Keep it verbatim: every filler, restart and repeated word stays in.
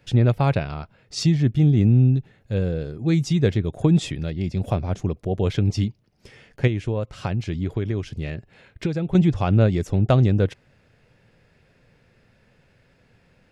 十年的发展啊，昔日濒临呃危机的这个昆曲呢，也已经焕发出了勃勃生机。可以说弹指一挥六十年，浙江昆剧团呢，也从当年的